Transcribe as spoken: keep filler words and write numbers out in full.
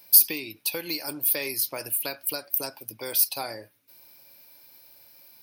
Speed, totally unfazed by the flap, flap, flap of the burst tire.